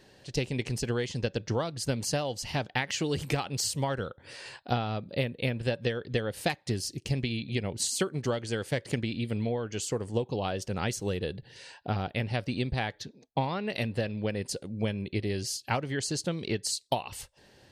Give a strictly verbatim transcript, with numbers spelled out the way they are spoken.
to take into consideration that the drugs themselves have actually gotten smarter, uh, and and that their their effect is can be, you know, certain drugs, their effect can be even more just sort of localized and isolated, uh, and have the impact on, and then when it's when it is out of your system, it's off.